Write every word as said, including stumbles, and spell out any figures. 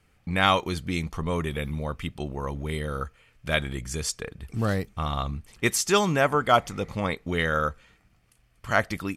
now it was being promoted and more people were aware that it existed. Right. Um, it still never got to the point where practically